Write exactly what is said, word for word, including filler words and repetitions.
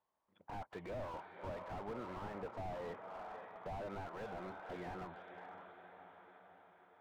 have to go. Like, I wouldn't mind if I got in that rhythm again of